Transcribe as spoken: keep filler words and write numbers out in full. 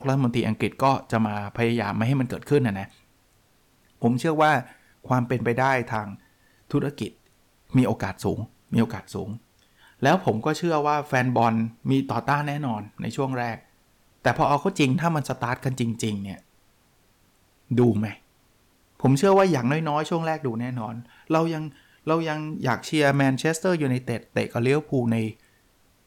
รัฐมนตรีอังกฤษก็จะมาพยายามไม่ให้มันเกิดขึ้นนะนะผมเชื่อว่าความเป็นไปได้ทางธุรกิจมีโอกาสสูงมีโอกาสสูงแล้วผมก็เชื่อว่าแฟนบอลมีต่อต้านแน่นอนในช่วงแรกแต่พอเอาเข้าจริงถ้ามันสตาร์ทกันจริงๆเนี่ยดูไหมผมเชื่อว่าอย่างน้อยๆช่วงแรกดูแน่นอนเรายังเรายังอยากเชียร์แมนเชสเตอร์ยูไนเต็ดเตะกับลิเวอร์พูลใน